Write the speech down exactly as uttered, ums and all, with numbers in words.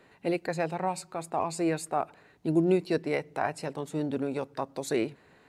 Eli sieltä raskaasta asiasta niin kuin nyt jo tietää, että sieltä on syntynyt jotain tosi